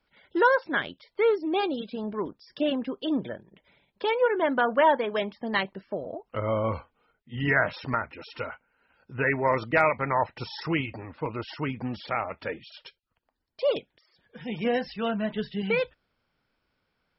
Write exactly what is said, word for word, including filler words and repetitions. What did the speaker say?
Last night, those men-eating brutes came to England. Can you remember where they went the night before? Uh, yes, Magister. They was galloping off to Sweden for the Sweden sour taste. Tibbs? Yes, Your Majesty. Fit?